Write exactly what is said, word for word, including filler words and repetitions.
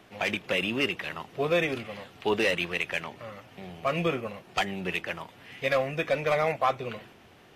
படிப்பறிவு இருக்கணும், பொது அறிவு இருக்கணும், பொது அறிவு இருக்கணும், பண்பு இருக்கணும், பண்பு இருக்கணும். ஏன்னா வந்து கண்களாக பாத்துக்கணும்,